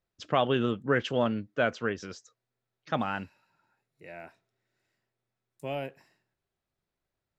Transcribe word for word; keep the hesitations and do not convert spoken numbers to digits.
It's probably the rich one that's racist. Come on. Yeah. But